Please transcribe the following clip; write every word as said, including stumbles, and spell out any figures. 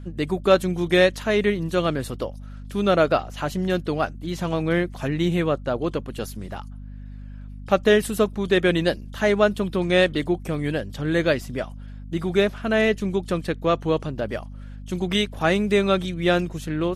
미국과 중국의 차이를 인정하면서도 두 나라가 사십 년 동안 이 상황을 관리해왔다고 덧붙였습니다. 파텔 수석 부대변인은 타이완 총통의 미국 경유는 전례가 있으며 미국의 하나의 중국 정책과 부합한다며 중국이 과잉 대응하기 위한 구실로